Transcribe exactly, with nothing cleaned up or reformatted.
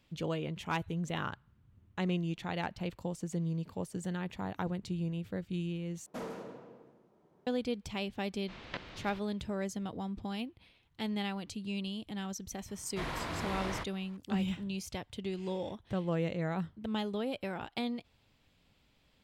joy and try things out. I mean, you tried out TAFE courses and uni courses, and I tried, I went to uni for a few years. I really did TAFE. I did travel and tourism at one point, and then I went to uni and I was obsessed with suits. So I was doing like oh, yeah. New Step to do law. The lawyer era. The, my lawyer era. And